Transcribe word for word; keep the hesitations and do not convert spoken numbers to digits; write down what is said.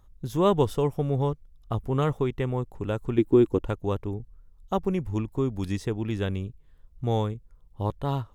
যোৱা বছৰসমূহত আপোনাৰ সৈতে মই খোলাখুলিকৈ কথা কোৱাটো আপুনি ভুলকৈ বুজিছে বুলি জানি মই হতাশ।